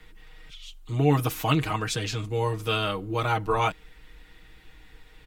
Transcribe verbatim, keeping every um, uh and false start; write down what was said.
more of the fun conversations, more of the what I brought.